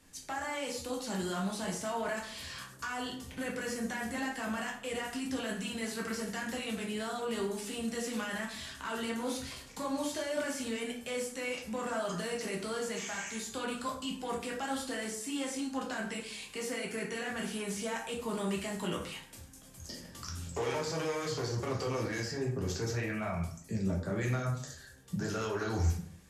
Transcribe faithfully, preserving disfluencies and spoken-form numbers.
Para esto saludamos a esta hora al representante a la Cámara, Heráclito Landines. Representante, bienvenido a W Fin de Semana. Hablemos cómo ustedes reciben este borrador de decreto desde el Pacto Histórico y por qué para ustedes sí es importante que se decrete la emergencia económica en Colombia. Hola, un saludo especial para todos los días y para ustedes ahí en la, en la cabina de la W.